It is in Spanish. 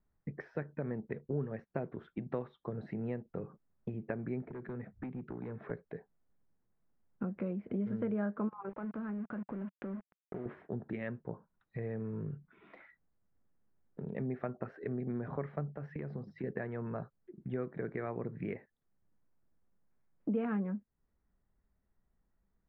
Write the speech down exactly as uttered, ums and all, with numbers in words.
Exactamente, uno, estatus y dos, conocimiento y también creo que un espíritu bien fuerte. Ok, y eso Mm, sería como cuántos años calculas tú. uf, un tiempo. Em, en mi fantas- en mi mejor fantasía son siete años más. Yo creo que va por diez. Diez años.